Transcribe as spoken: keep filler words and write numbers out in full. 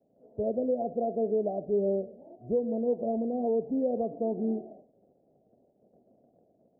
पैदल यात्रा करके लाते हैं। जो मनोकामना होती है भक्तों की